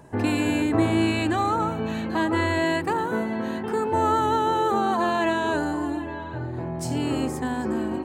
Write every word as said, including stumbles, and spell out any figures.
君の羽が雲を払う小さな